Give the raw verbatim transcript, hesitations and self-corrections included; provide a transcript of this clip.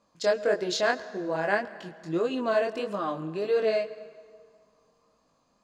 हिमाचल प्रदेशांत हुंवारान कितल्यो इमारती व्हांवन गेल्यो रे.